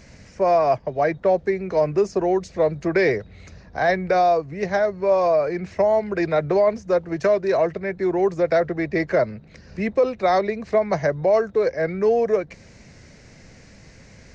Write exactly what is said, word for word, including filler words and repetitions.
uh, white topping on this roads from today. And uh, we have uh, informed in advance that which are the alternative roads that have to be taken. People traveling from Hebbal to Ennur